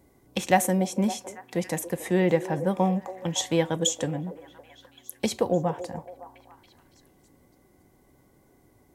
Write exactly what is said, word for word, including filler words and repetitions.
Ich lasse mich nicht durch das Gefühl der Verwirrung und Schwere bestimmen. Ich beobachte.